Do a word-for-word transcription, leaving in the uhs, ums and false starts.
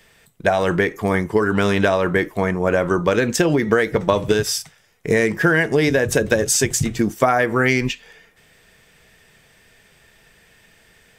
dollar Bitcoin, quarter million dollar Bitcoin, whatever. But until we break above this, and currently that's at that sixty-two point five range.